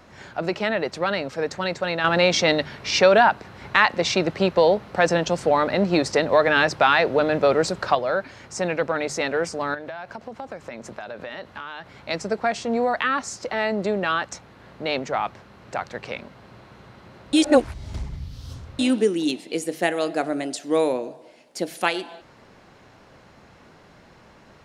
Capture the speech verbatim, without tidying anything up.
of the candidates running for the twenty twenty nomination showed up at the She the People Presidential Forum in Houston, organized by women voters of color. Senator Bernie Sanders learned a couple of other things at that event. Uh, answer the question you were asked and do not name drop Doctor King. You know, you believe is the federal government's role to fight